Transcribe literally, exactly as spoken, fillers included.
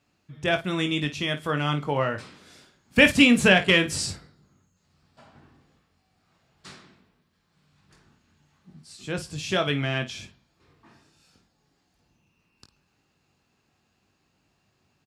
Definitely need to chant for an encore. fifteen seconds. It's just a shoving match.